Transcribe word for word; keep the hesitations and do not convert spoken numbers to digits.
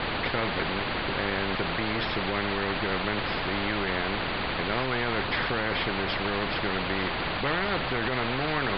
Covenant and the beast, the one world government, the U N, and all the other trash in this world is going to be burned up. They're going to mourn them.